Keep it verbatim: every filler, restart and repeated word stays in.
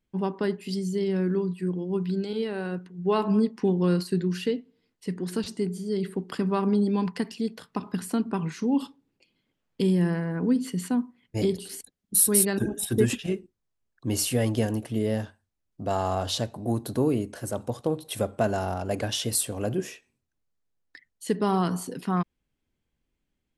On va pas utiliser euh, l'eau du robinet euh, pour boire ni pour euh, se doucher. C'est pour ça que je t'ai dit, il faut prévoir minimum quatre litres par personne par jour. Et euh, oui, c'est ça. Mais Et tu sais, il faut se, également se- se éviter- doucher, mais sur une guerre nucléaire, bah, chaque goutte d'eau est très importante. Tu vas pas la, la gâcher sur la douche. c'est pas, c'est- enfin,